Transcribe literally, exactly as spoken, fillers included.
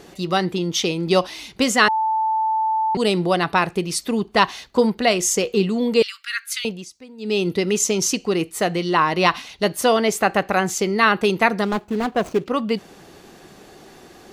antincendio. Pesante in buona parte distrutta, complesse e lunghe le operazioni di spegnimento e messa in sicurezza dell'area. La zona è stata transennata e in tarda mattinata si è provveduto